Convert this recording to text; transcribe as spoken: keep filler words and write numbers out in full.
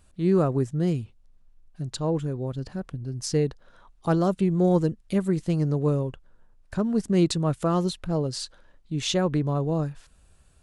You are with me," and told her what had happened, and said, "I love you more than everything in the world. Come with me to my father's palace. You shall be my wife."